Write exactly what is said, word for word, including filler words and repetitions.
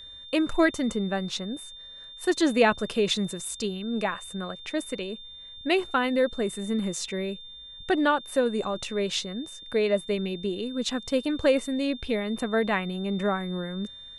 Important inventions, such as the applications of steam, gas, and electricity, may find their places in history, but not so the alterations, great as they may be, which have taken place in the appearance of our dining and drawing rooms.